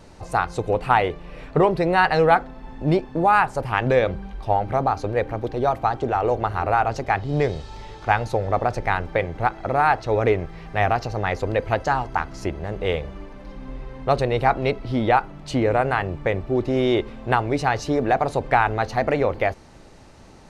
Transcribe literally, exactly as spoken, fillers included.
ศาสตร์สุโขทัยรวมถึงงานอนุรักษ์นิวาสสถานเดิมของพระบาทสมเด็จพระพุทธยอดฟ้าจุฬาโลกมหาราชรัชกาลที่หนึ่งครั้งทรงรับราชการเป็นพระราชวรินทร์ในรัชสมัยสมเด็จพระเจ้าตากสินนั่นเองนอกจากนี้ครับนิตหิยะชีรนันท์เป็นผู้ที่นำวิชาชีพและประสบการณ์มาใช้ประโยชน์แก่